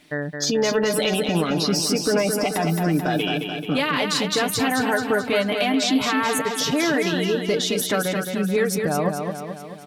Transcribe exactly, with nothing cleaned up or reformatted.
She never does anything wrong. She's super nice to everybody. Yeah, and she just had her heart broken, and she has a charity that she started a few years ago